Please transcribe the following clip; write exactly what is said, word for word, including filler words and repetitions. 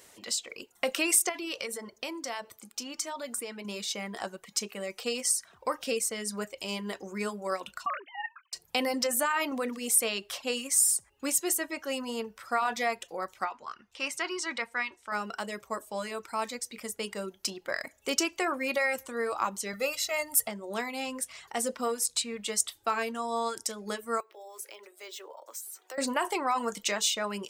industry. A case study is an in-depth, detailed examination of a particular case or cases within real-world context. And in design, when we say case, we specifically mean project or problem. Case studies are different from other portfolio projects because they go deeper. They take their reader through observations and learnings as opposed to just final deliverables and visuals. There's nothing wrong with just showing